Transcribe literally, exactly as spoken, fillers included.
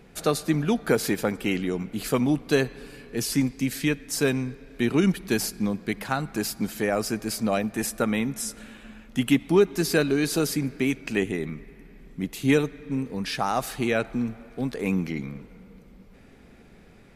Aus dem Lukas-Evangelium. Ich vermute, es sind die vierzehn berühmtesten und bekanntesten Verse des Neuen Testaments, die Geburt des Erlösers in Bethlehem mit Hirten und Schafherden und Engeln.